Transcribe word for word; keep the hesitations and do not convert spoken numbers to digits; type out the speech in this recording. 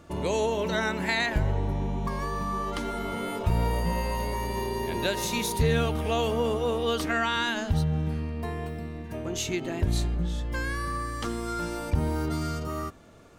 Golden hair. And does she still close her eyes when she dances?